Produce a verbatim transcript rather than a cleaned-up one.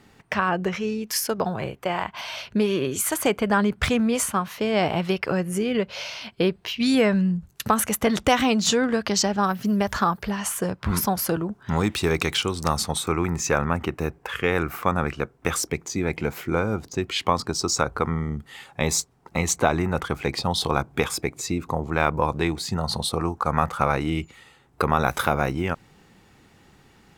cadrée, tout ça. Bon, elle était à- mais ça, c'était dans les prémices, en fait, avec Odile. Et puis, euh, je pense que c'était le terrain de jeu là, que j'avais envie de mettre en place pour mm. son solo. Oui, puis il y avait quelque chose dans son solo initialement qui était très le fun avec la perspective, avec le fleuve, tu sais. Puis je pense que ça, ça a comme inst- installé notre réflexion sur la perspective qu'on voulait aborder aussi dans son solo, comment travailler, comment la travailler.